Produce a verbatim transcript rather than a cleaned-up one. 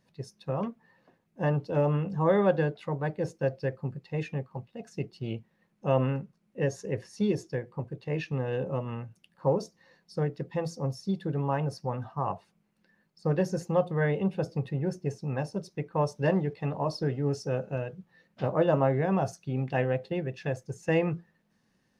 this term. And um, however, the drawback is that the computational complexity um, is if C is the computational um, cost, so it depends on C to the minus one half. So this is not very interesting to use these methods, because then you can also use a, a, a Euler-Maruyama scheme directly, which has the same